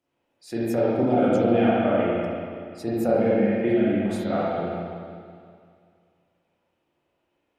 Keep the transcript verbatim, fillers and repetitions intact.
senza alcuna ragione apparente, senza averne prima dimostrato.